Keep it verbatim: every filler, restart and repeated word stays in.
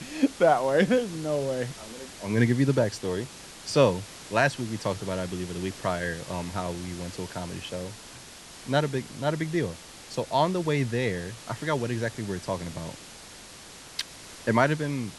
that way. There's no way. I'm gonna, I'm gonna give you the backstory. So last week we talked about, I believe, or the week prior, um, how we went to a comedy show. Not a big, not a big deal. So on the way there, I forgot what exactly we were talking about. It might have been